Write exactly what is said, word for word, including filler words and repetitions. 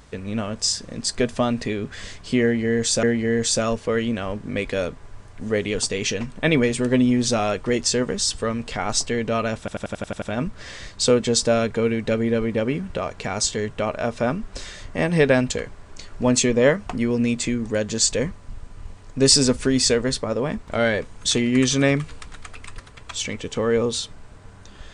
and you know it's it's good fun to hear yourself, yourself or you know make a radio station. Anyways, we're going to use a uh, great service from caster dot f m. So just uh, go to w w w dot caster dot f m and hit enter. Once you're there, you will need to register. This is a free service, by the way. Alright, so your username, string tutorials,